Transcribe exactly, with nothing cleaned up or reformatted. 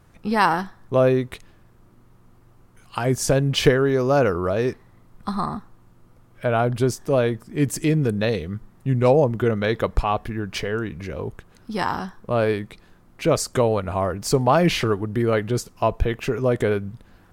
Yeah. Like, I send Cherry a letter, right? Uh-huh. And I'm just like, it's in the name. You know I'm going to make a pop your cherry joke. Yeah. Like, just going hard. So my shirt would be like just a picture, like a